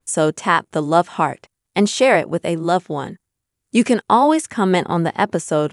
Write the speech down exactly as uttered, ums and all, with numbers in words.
so tap the love heart and share it with a loved one. You can always comment on the episode